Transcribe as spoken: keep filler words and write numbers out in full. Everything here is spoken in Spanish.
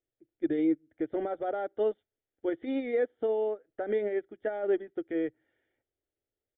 de, que son más baratos. Pues sí, eso también he escuchado, he visto que